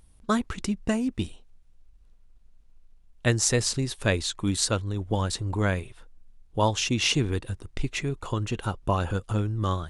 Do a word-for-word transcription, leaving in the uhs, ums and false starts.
My pretty baby." And Cecily's face grew suddenly white and grave, while she shivered at the picture conjured up by her own mind.